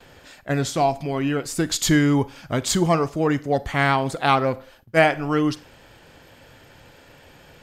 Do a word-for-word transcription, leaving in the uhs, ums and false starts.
in his sophomore year at six two, uh, two hundred forty-four pounds out of Baton Rouge.